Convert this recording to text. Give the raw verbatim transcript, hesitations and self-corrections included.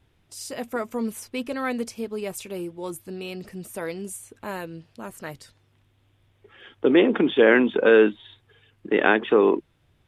from speaking around the table yesterday, was the main concerns um, last night? The main concerns is the actual